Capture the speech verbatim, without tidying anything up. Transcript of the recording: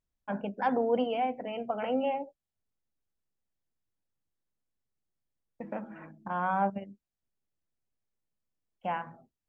और कितना दूर ही है, ट्रेन पकड़ेंगे। हाँ फिर क्या।